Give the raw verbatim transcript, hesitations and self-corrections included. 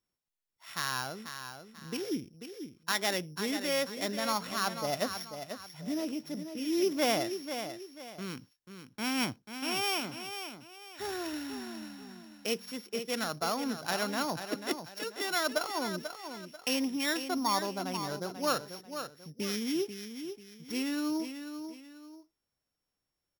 have, have be. be. I gotta do I gotta this, do and this, then I'll have then this, I'll have this, and then I get to be, be this. this. Mm. Mm. Mm. Mm. It's just, it's, it's in our bones. I don't know. I don't know. It's just in our bones. And here's the model that I know that works. Be, do,